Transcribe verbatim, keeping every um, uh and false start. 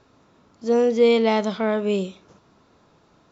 Then they let her be.